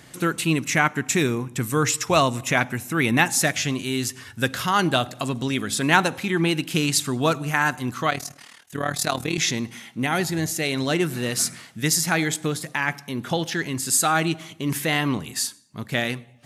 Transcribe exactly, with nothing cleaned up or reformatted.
thirteen of chapter two to verse twelve of chapter three. And that section is the conduct of a believer. So now that Peter made the case for what we have in Christ through our salvation, now he's going to say, in light of this, this is how you're supposed to act in culture, in society, in families, okay?